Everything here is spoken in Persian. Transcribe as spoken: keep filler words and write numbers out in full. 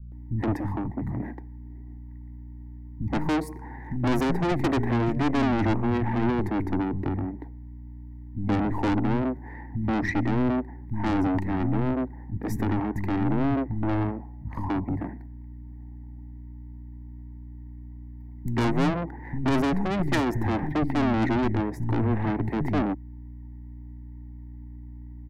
انتخاب می کند. نخست لذت‌هایی که به تجدید نیروهای حیات ارتباط دارند، یعنی خوردن، نوشیدن، هضم کردن، استراحت کردن و خوابیدن. دوم، لذت‌هایی که از تحریک نیروی دستگاه حرکتی